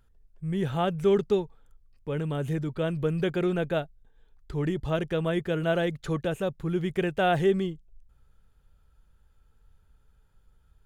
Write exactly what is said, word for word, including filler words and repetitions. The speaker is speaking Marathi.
मी हात जोडतो, पण माझे दुकान बंद करू नका. थोडीफार कमाई करणारा एक छोटासा फुलविक्रेता आहे मी.